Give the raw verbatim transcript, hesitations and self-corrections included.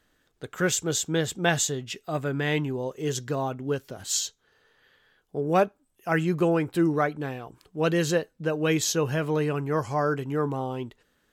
The Christmas mes- message of Emmanuel is God with us. Well, what are you going through right now? What is it that weighs so heavily on your heart and your mind?